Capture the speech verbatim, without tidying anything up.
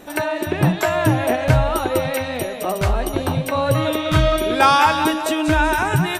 लाल चुनर